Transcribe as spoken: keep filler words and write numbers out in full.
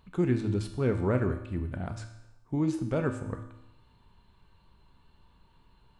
Good is a display of rhetoric, you would ask. Who is the better for it?